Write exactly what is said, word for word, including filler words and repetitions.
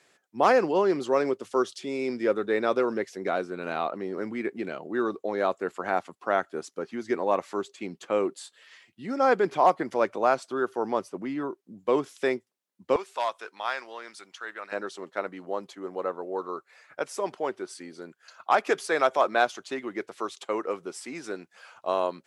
Mayan Williams running with the first team the other day. Now they were mixing guys in and out. I mean, and we, you know, we were only out there for half of practice, but he was getting a lot of first team totes. You and I have been talking for like the last three or four months that we were both think, both thought that Mayan Williams and Travion Henderson would kind of be one, two in whatever order at some point this season. I kept saying I thought Master Teague would get the first tote of the season. Um,